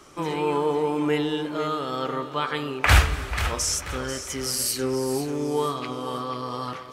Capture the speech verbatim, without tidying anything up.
يوم الأربعين وسطة الزوار